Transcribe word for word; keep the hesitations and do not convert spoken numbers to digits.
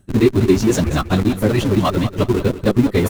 ഇതിന്റെ ഒരു ദേശീയ സംഘടന അല്ലെങ്കിൽ ഫെഡറേഷൻ വഴി മാത്രമേ ക്ലബ്ബുകൾക്ക് ഡബ്ല്യു കെ എഫ്